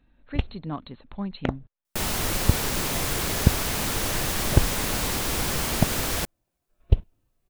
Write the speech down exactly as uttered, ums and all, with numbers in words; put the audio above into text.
Chris did not disappoint him.